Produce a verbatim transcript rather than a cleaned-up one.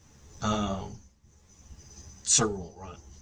um, Sir won't run.